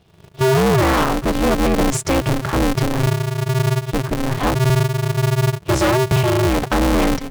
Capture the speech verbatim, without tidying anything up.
He knew now that he had made a mistake in coming tonight. He could not help it. His own pain had unrelented,